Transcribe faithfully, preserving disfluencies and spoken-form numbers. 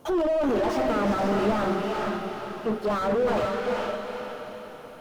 เพิ่งรู้ว่าหนูรัชตามาหรือยังหยุดยาวด้วย